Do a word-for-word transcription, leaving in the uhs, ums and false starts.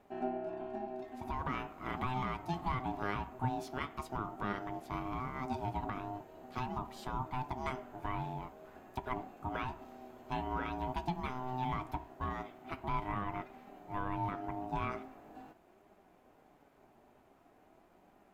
Chào các bạn, à, đây là chiếc uh, điện thoại Q Smart S một và mình sẽ giới thiệu cho các bạn thêm một số cái tính năng về chụp hình của máy. Thì ngoài những cái chức năng như là chụp uh, H D R đó, rồi làm hình da,